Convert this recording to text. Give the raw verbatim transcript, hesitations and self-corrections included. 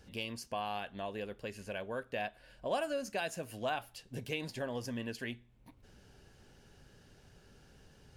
GameSpot and all the other places that I worked at, a lot of those guys have left the games journalism industry